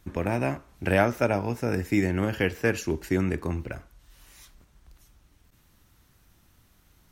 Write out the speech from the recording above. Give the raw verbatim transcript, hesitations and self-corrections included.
temporada, Real Zaragoza decide no ejercer su opción de compra.